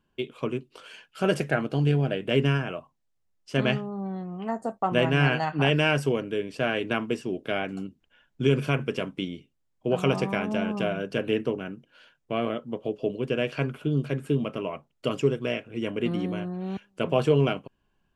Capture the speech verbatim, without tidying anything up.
เขาเรียกข้าราชการมันต้องเรียกว่าอะไรได้หน้าเหรอใช่อืไหมมน่าจะประมาณได้หน้านั้นนะคะได้หน้าส่วนหนึ่งใช่นำไปสู่การเลื่อนขั้นประจำปีเพราะอ๋อว่าข้าราชการจะจะจะเน้นตรงนั้นว่าผมผมก็จะได้ขั้นครึ่งขั้นครึ่งมาตลอดตอนช่วงแรกๆยังไม่อืได้ดีมากแต่พอมช่วงหลัง